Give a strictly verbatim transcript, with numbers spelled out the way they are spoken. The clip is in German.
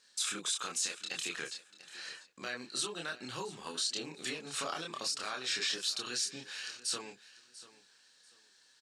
Flugskonzept entwickelt. Beim sogenannten Home-Hosting werden vor allem australische Schiffstouristen zum